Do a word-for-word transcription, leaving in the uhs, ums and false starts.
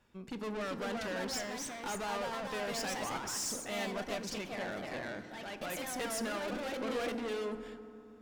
people who are renters about their sidewalks and what they have to take care of there. Like, like it snowed, what do I do?